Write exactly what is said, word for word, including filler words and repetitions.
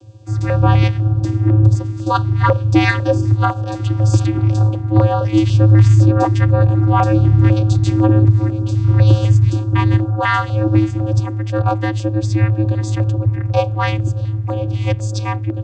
Spillway. So flood out there, this flood into the studio. Boil a sugar, syrup, sugar, and water. You bring it to two hundred forty degrees. And then while you're raising the temperature of that sugar syrup, you're going to start to whip your egg whites. When it hits temp, you're going to